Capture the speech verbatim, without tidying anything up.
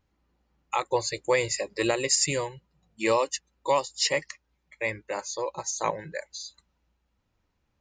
A consecuencia de la lesión, Josh Koscheck reemplazó a Saunders.